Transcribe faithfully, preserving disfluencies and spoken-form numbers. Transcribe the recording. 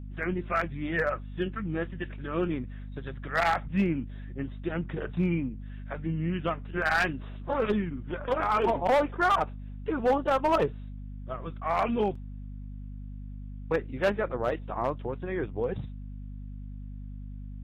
seventy-five years, simple methods of cloning, such as grafting and stem cutting, have been used on plants. Oh, oh, holy crap! Dude, what was that voice? That was Arnold. Wait, you guys got the rights to Arnold Schwarzenegger's voice?